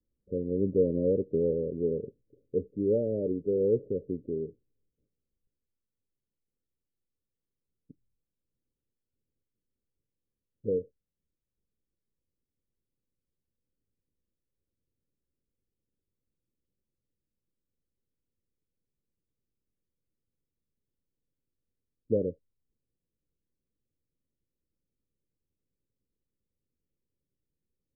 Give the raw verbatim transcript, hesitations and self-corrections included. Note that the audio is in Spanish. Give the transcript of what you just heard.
por el momento de no haber que de esquivar y todo eso, así que sí, claro,